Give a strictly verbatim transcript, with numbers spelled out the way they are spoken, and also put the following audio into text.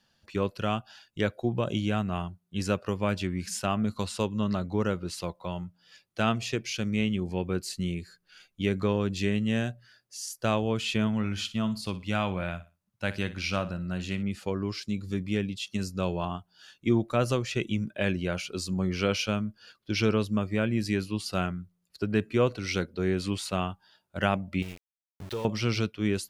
Piotra, Jakuba i Jana i zaprowadził ich samych osobno na górę wysoką. Tam się przemienił wobec nich. Jego odzienie stało się lśniąco białe, tak jak żaden na ziemi folusznik wybielić nie zdoła. I ukazał się im Eliasz z Mojżeszem, którzy rozmawiali z Jezusem. Wtedy Piotr rzekł do Jezusa: Rabbi, dobrze, że tu jest